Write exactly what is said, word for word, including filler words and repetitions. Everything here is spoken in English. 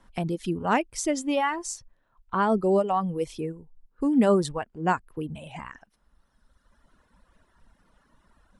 "And if you like," says the ass, "I'll go along with you. Who knows what luck we may have?"